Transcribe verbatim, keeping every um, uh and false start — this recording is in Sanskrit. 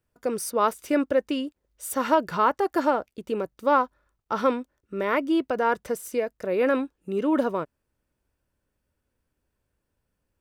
अस्माकं स्वास्थ्यं प्रति सः घातकः इति मत्वा अहं म्यागीपदार्थस्य क्रयणं निरूढवान्।